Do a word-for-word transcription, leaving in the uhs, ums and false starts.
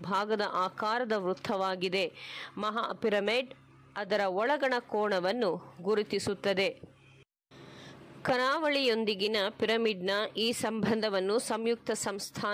ಭಾಗದ ಆಕಾರದ ವೃತ್ತವಾಗಿದೆ. ಮಹಾ ಪಿರಮಿಡ್ ಅದರ ಒಳಗಣ ಕೋಣವನ್ನು ಗುರುತಿಸುತ್ತದೆ. ಕರಾವಳಿಯೊಂದಿಗಿನ ಪಿರಮಿಡ್ನ ಈ ಸಂಬಂಧವನ್ನು ಸಂಯುಕ್ತ ಸಂಸ್ಥಾನ